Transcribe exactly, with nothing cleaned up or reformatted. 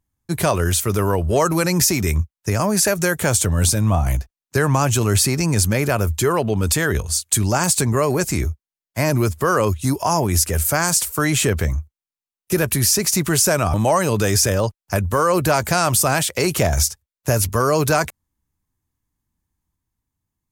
Colors for their award-winning seating, they always have their customers in mind. Their modular seating is made out of durable materials to last and grow with you. And with Burrow, you always get fast, free shipping. Get up to sixty percent off Memorial Day sale at burrow.com slash ACAST. That's burrow dot com.